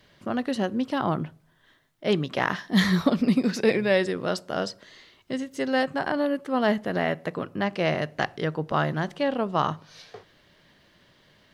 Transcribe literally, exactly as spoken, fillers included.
Mä aina kysyn, että mikä on? Ei mikään, on niin kuin se yleisin vastaus. Ja sitten silleen, että älä nyt valehtelee, että kun näkee, että joku painaa, että kerro vaan.